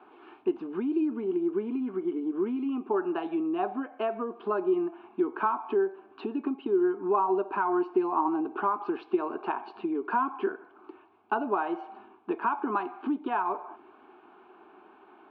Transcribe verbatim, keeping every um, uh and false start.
It's really, really, really, really, really important that you never ever plug in your copter to the computer while the power is still on and the props are still attached to your copter. Otherwise, the copter might freak out